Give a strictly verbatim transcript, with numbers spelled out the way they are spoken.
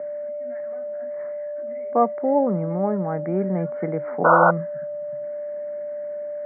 пополни мой мобильный телефон